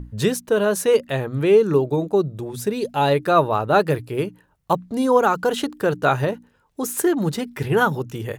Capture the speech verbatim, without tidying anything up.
जिस तरह से एमवे लोगों को दूसरी आय का वादा करके अपनी ओर आकर्षित करता है, उससे मुझे घृणा होती है।